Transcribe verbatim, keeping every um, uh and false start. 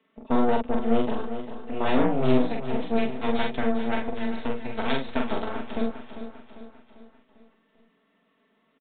All record radar. And my own music usually, I like to recommend something that I stumbled onto.